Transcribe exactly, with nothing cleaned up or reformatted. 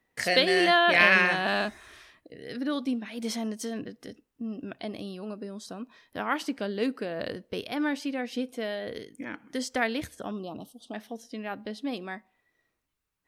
spelen. Ja. En, uh, ik bedoel, die meiden zijn het, het, het en één jongen bij ons dan. De hartstikke leuke P M'ers die daar zitten. Ja. Dus daar ligt het allemaal niet aan. En volgens mij valt het inderdaad best mee. Maar